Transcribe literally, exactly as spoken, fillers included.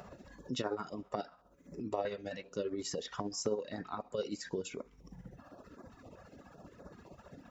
Jalan Empat Biomedical Research Council and Upper East Coast Road.